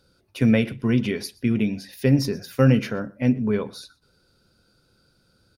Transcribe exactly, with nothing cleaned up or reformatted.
to make bridges, buildings, fences, furniture, and wheels.